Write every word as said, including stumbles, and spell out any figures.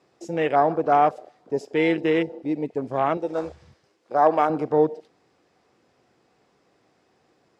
Raumbedarf des B L D wird mit dem vorhandenen Raumangebot